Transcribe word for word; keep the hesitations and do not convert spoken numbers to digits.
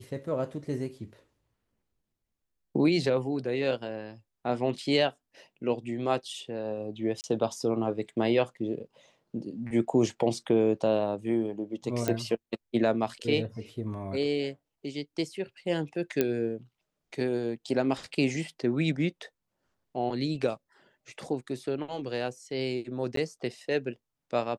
Il fait peur à toutes les équipes. Oui, j'avoue. D'ailleurs, euh, avant-hier, lors du match euh, du F C Barcelone avec Mallorca, je- du coup, je pense que tu as vu le but Ouais, exceptionnel qu'il a oui, marqué. effectivement, ouais. Et, et j'étais surpris un peu que, que, qu'il a marqué juste huit buts en Liga. Je trouve que ce nombre est assez modeste et faible par rapport